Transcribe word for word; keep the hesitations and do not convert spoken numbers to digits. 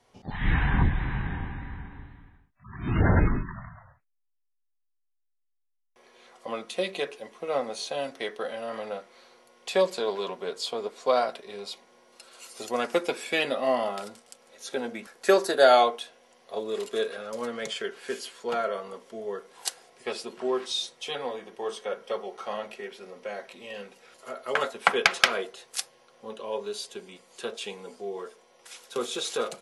I'm going to take it and put it on the sandpaper, and I'm going to tilt it a little bit so the flat is, because when I put the fin on, it's going to be tilted out a little bit, and I want to make sure it fits flat on the board, because the board's, generally the board's got double concaves in the back end. I, I want it to fit tight. I want all this to be touching the board. So it's just a,